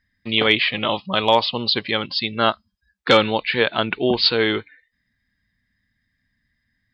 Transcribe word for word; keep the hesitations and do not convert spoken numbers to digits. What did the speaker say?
continuation of my last one, so if you haven't seen that, go and watch it. And also